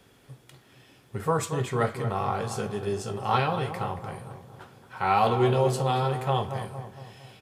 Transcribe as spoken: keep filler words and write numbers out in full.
We first need to recognize that it is an ionic compound. How do we know it's an ionic compound?